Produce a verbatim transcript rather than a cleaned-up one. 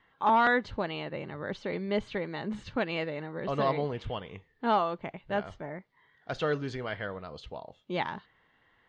our twentieth anniversary, Mystery Men's twentieth anniversary. Oh, no, I'm only twenty. Oh, okay. That's yeah. fair. I started losing my hair when I was twelve. Yeah.